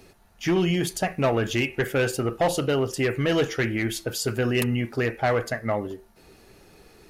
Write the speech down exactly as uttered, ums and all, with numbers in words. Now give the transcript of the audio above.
Dual-use technology refers to the possibility of military use of civilian nuclear power technology.